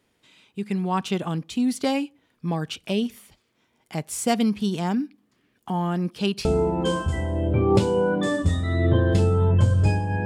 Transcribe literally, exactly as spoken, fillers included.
You can watch it on Tuesday, March eighth at seven p.m. on K T.